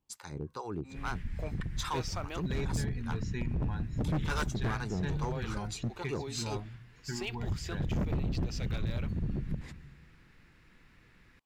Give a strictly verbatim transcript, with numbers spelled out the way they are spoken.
스타일을 떠올리지만 꼭 차오파가 좀 달랐습니다. 기타가 주도하는 연주도 큰 진격이 없이 cem por cento diferente dessa galera.